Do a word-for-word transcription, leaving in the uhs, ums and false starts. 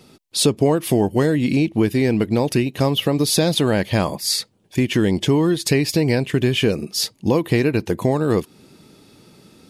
Support for Where You Eat with Ian McNulty comes from the Sazerac House, featuring tours, tasting, and traditions, located at the corner of